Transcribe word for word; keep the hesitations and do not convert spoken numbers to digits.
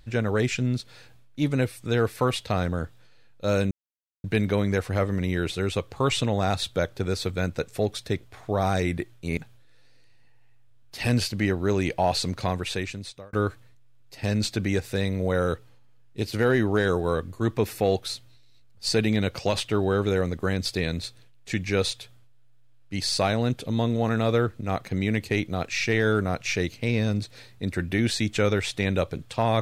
generations, even if they're a first-timer uh, and been going there for however many years, there's a personal aspect to this event that folks take pride in. Tends to be a really awesome conversation starter. Tends to be a thing where it's very rare where a group of folks sitting in a cluster wherever they're on the grandstands to just be silent among one another, not communicate, not share, not shake hands, introduce each other, stand up and talk,